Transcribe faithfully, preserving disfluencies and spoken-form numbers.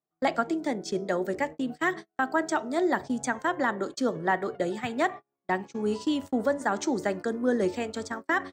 lại có tinh thần chiến đấu với các team khác và quan trọng nhất là khi Trang Pháp làm đội trưởng là đội đấy hay nhất. Đáng chú ý khi Phù Vân giáo chủ dành cơn mưa lời khen cho Trang Pháp